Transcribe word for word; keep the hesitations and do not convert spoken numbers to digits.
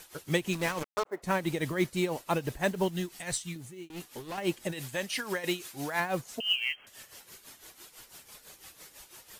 making now the perfect time to get a great deal on a dependable new S U V like an adventure-ready RAV four.